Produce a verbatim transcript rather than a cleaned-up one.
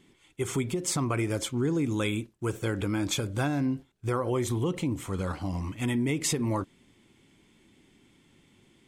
If we get somebody that's really late with their dementia, then they're always looking for their home, and it makes it more